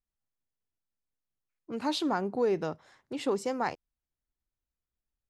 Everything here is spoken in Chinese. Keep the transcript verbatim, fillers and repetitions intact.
嗯，它是蛮贵的。你首先买。